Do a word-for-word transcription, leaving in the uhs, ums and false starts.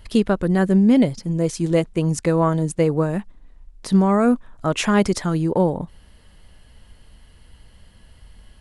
keep up another minute unless you let things go on as they were. Tomorrow, I'll try to tell you all.